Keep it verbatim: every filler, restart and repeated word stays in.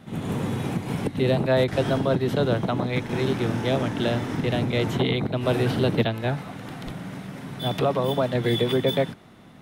तिरंगा एकच नंबर दिसत होता, मग एक रील घेऊन घ्या म्हटलं तिरंग्याची. एक नंबर दिसला तिरंगा. आपला भाऊ म्हणे व्हिडिओ व्हिडिओ काय